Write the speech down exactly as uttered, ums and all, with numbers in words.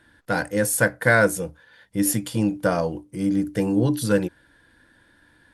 Tá, essa casa, esse quintal, ele tem outros animais.